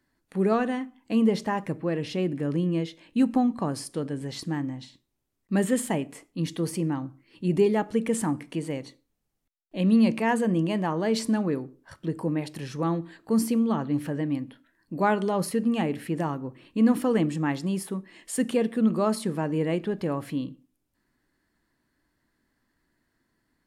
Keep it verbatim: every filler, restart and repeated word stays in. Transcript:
Por ora, ainda está a capoeira cheia de galinhas e o pão coce todas as semanas. Mas aceite, instou Simão, e dê-lhe a aplicação que quiser. Em minha casa ninguém dá leis senão eu, replicou mestre João com simulado enfadamento. Guarde lá o seu dinheiro, fidalgo, e não falemos mais nisso, se quer que o negócio vá direito até ao fim.